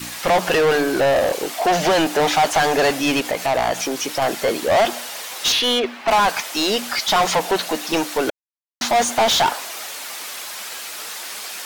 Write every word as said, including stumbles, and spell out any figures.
propriul uh, cuvânt în fața îngrădirii pe care a simțit-o anterior și, practic, ce am făcut cu timpul a fost așa.